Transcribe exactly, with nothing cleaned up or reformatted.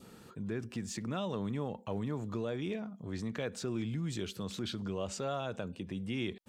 дает какие-то сигналы, у него, а у него в голове возникает целая иллюзия, что он слышит голоса, там какие-то идеи.